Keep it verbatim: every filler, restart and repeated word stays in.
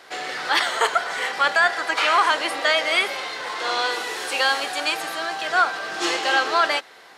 また会った時もハグしたいです。違う道に進むけど、これからも連